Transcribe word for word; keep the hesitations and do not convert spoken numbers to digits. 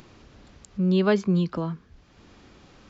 не возникло